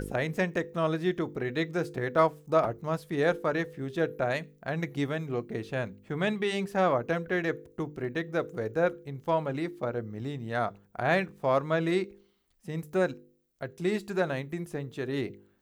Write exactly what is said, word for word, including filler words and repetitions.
science and technology to predict the state of the atmosphere for a future time and given location. Human beings have attempted to predict the weather informally for a millennia and formally since the at least the nineteenth century.